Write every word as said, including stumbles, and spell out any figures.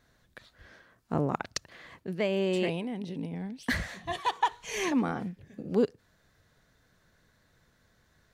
A lot. They train engineers. Come on. W-